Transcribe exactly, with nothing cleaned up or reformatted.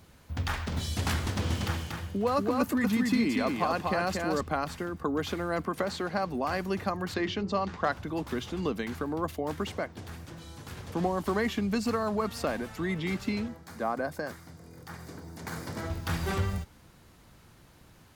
Welcome, Welcome to three G T, a podcast, a podcast where a pastor, parishioner, and professor have lively conversations on practical Christian living from a Reformed perspective. For more information, visit our website at three G T dot F M.